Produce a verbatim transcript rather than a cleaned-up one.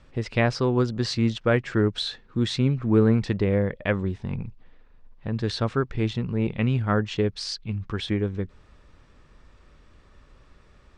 His castle was besieged by troops who seemed willing to dare everything, and to suffer patiently any hardships in pursuit of victory.